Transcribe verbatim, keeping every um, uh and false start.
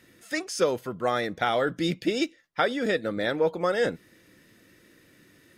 Think so for Brian Power. B P, how you hitting him, man? Welcome on in.